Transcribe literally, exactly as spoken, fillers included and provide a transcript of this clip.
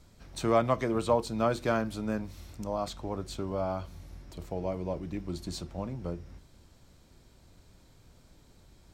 to uh, not get the results in those games, and then in the last quarter to uh, to fall over like we did was disappointing. But